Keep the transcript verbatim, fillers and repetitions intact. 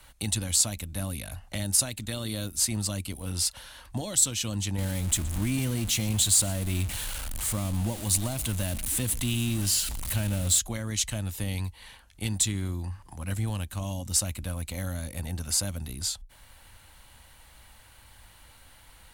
into their psychedelia. And psychedelia seems like it was more social engineering to really change society from what was left of that fifties kind of squarish kind of thing into whatever you want to call the psychedelic era and into the seventies.